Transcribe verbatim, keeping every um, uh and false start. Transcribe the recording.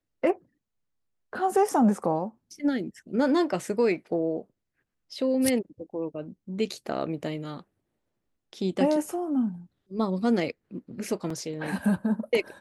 え、完成したんですか？してないんですか？な、なんかすごいこう、正面のところができたみたいな聞いたき、えー、そうなの。まあわかんない。嘘かもしれない。で